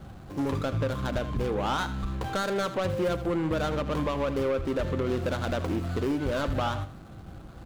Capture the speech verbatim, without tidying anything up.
murka terhadap dewa, karena Pasya pun beranggapan bahwa dewa tidak peduli terhadap istrinya. Bah